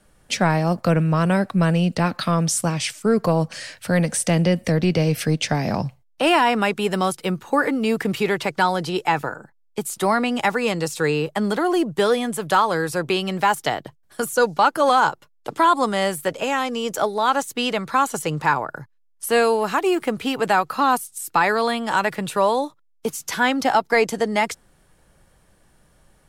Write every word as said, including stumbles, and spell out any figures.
trial, go to monarchmoney.com slash frugal for an extended thirty-day free trial. A I might be the most important new computer technology ever. It's storming every industry, and literally billions of dollars are being invested. So buckle up. The problem is that A I needs a lot of speed and processing power. So how do you compete without costs spiraling out of control? It's time to upgrade to the next